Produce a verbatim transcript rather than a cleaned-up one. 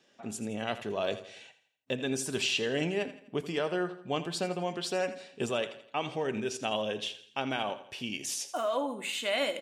happens in the afterlife. And then instead of sharing it with the other one percent of the one percent, is like, I'm hoarding this knowledge. I'm out. Peace. Oh, shit.